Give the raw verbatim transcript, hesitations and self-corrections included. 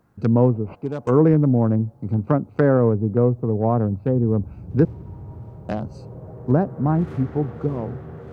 to Moses, get up early in the morning and confront Pharaoh as he goes to the water and say to him, this, yes, let my people go.